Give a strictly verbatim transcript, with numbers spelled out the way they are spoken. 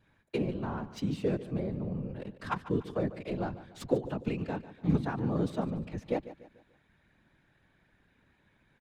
eller t-shirts med nogle kraftudtryk, eller sko, der blinker på samme måde som en kasket.